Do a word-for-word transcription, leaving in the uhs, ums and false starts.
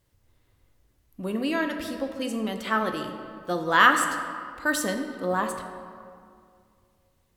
When we are in a people-pleasing mentality, the last person, the last